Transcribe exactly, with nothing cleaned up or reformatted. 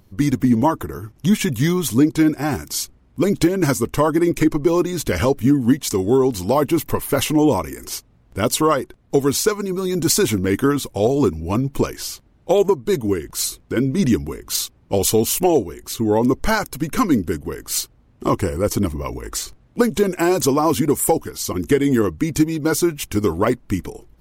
B two B marketer, you should use LinkedIn ads. LinkedIn has the targeting capabilities to help you reach the world's largest professional audience. That's right, over seventy million decision makers all in one place. All the big wigs and medium wigs. Also small wigs who are on the path to becoming big wigs. Okay, that's enough about wigs. LinkedIn ads allows you to focus on getting your B two B message to the right people.